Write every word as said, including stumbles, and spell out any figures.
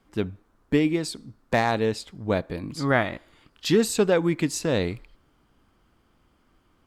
the biggest, baddest weapons. Right. Just so that we could say,